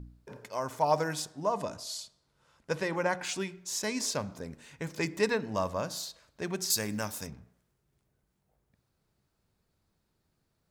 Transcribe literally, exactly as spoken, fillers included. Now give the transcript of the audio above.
our fathers love us, that they would actually say something. If they didn't love us, they would say nothing.